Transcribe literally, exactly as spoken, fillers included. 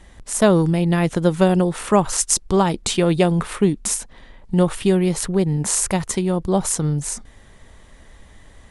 So may neither the vernal frosts blight your young fruits, nor furious winds scatter your blossoms.